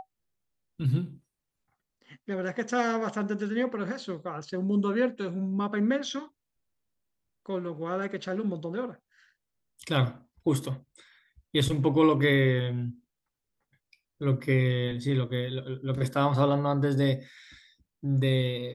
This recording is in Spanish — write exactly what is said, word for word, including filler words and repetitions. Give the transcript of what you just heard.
Uh-huh. La verdad es que está bastante entretenido, pero es eso, al ser un mundo abierto, es un mapa inmenso, con lo cual hay que echarle un montón de horas. Claro, justo. Y es un poco lo que, lo que, sí, lo que, lo, lo que estábamos hablando antes de, de,